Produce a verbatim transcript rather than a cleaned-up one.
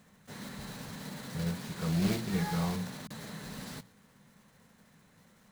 Fica muito legal.